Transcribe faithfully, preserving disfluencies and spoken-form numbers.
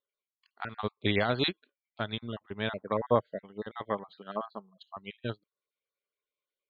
En el Triàsic tenim la primera prova de falgueres relacionades amb les famílies de pins.